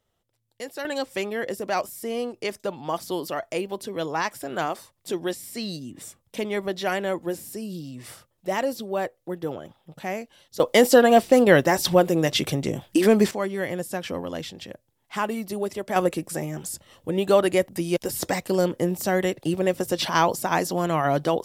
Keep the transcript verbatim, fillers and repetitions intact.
Inserting a finger is about seeing if the muscles are able to relax enough to receive. Can your vagina receive? That is what we're doing, okay? So inserting a finger, that's one thing that you can do, even before you're in a sexual relationship. How do you do with your pelvic exams? When you go to get the, the speculum inserted, even if it's a child-sized one or adult